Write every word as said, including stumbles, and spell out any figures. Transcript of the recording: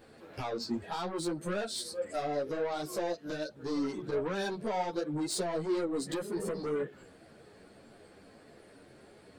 I was impressed, uh, though I thought that the, the Rand Paul that we saw here was different from the